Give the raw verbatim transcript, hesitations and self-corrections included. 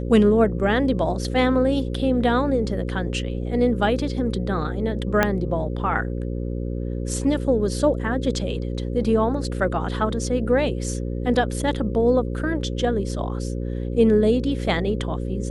when Lord Brandyball's family came down into the country and invited him to dine at Brandyball Park. Sniffle was so agitated that he almost forgot how to say grace and upset a bowl of currant jelly sauce in Lady Fanny Toffee's